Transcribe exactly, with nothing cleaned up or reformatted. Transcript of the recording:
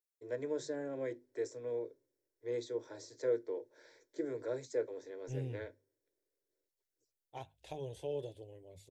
何も知らないまま行って、その名称を発しちゃうと、気分害しちゃうかもしれませんね。うん。あ、多分そうだと思います。